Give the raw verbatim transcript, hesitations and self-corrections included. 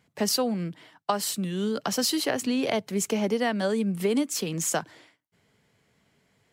personen og snyde. Og så synes jeg også lige, at vi skal have det der med, jamen, vennetjenester.